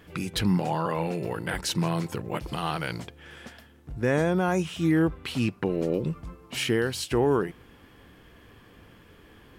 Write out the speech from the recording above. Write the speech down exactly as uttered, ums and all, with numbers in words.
be tomorrow or next month or whatnot. And then I hear people share stories